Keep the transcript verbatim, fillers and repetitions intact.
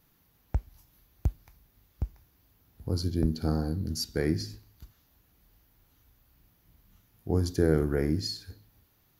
Was it in time and space? Was there a race